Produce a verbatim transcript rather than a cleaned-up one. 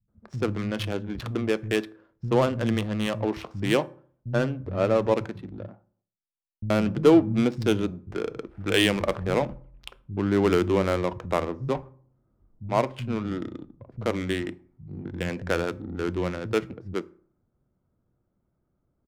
تستخدم النشاز اللي تخدم بها في حياتك سواء المهنية أو الشخصية. أند على بركة الله غنبداو بما استجد في الأيام الأخيرة واللي هو العدوان على قطاع غزة. معرفتش شنو الأفكار اللي اللي عندك على هذا العدوان هذا، شنو الأسباب؟